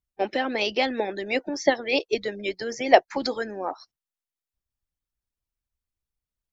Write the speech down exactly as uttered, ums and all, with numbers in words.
On permet également de mieux conserver et de mieux doser la poudre noire.